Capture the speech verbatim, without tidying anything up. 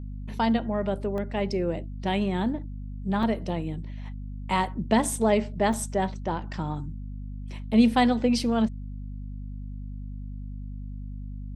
Find out more about the work I do at Diane, not at Diane, at best life best death dot com. Any final things you want to